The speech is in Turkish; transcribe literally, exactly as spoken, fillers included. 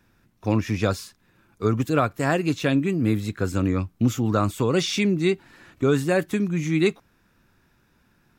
konuşacağız. Örgüt Irak'ta her geçen gün mevzi kazanıyor. Musul'dan sonra şimdi gözler tüm gücüyle